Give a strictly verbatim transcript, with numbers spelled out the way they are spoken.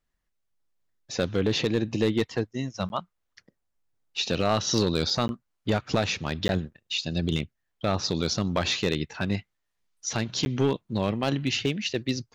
Mesela böyle şeyleri dile getirdiğin zaman işte rahatsız oluyorsan yaklaşma, gelme. İşte ne bileyim rahatsız oluyorsan başka yere git. Hani sanki bu normal bir şeymiş de biz